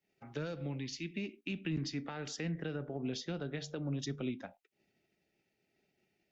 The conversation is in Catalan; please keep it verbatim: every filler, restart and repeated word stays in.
de municipi i principal centre de població d'aquesta municipalitat.